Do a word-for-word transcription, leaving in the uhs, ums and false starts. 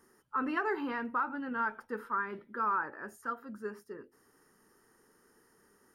On the other hand, Baba Nanak defined God as self-existent.